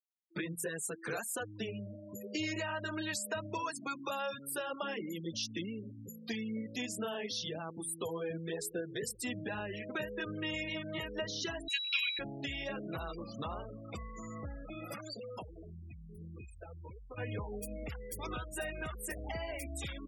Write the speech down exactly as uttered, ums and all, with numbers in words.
Принцесса красоты, и рядом лишь с тобой сбываются мои мечты. Ты, ты знаешь, я пустое место без тебя, и в этом мире мне для счастья только ты одна нужна. С тобой вдвоем вновь займемся этим,